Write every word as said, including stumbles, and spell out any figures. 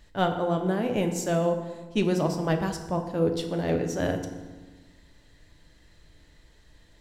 um, alumni, and so he was also my basketball coach when I was at